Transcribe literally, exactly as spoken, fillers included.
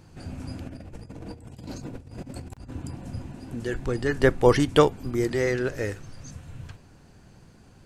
Después del depósito viene el, eh,